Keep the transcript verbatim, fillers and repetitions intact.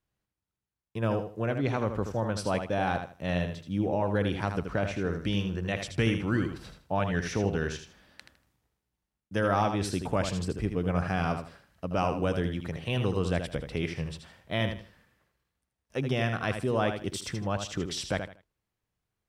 you know, whenever you have a performance like that and you already have the pressure of being the next Babe Ruth on your shoulders, there are obviously questions that people are going to have about whether you can handle those expectations. And again, I feel like it's too much to expect